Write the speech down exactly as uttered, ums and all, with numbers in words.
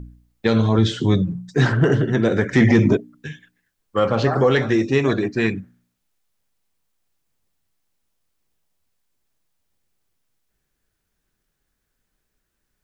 يا نهار اسود. لا ده كتير جدا. ما فعشان كده بقول لك دقيقتين ودقيقتين.